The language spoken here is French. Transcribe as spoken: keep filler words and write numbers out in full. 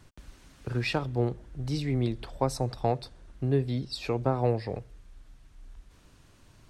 Rue Charbon, dix-huit mille trois cent trente Neuvy-sur-Barangeon